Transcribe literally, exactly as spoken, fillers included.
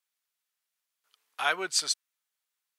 I would suspect